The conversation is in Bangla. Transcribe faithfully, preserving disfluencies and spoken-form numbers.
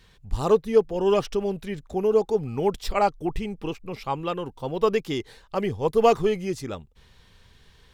ভারতীয় পররাষ্ট্রমন্ত্রীর কোনওরকম নোট ছাড়া কঠিন প্রশ্ন সামলানোর ক্ষমতা দেখে আমি হতবাক হয়ে গিয়েছিলাম!